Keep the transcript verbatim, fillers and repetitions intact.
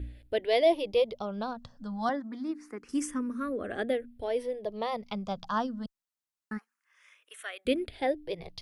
But whether he did or not, the world believes that he somehow or other poisoned the man and that I will die if I didn't help in it.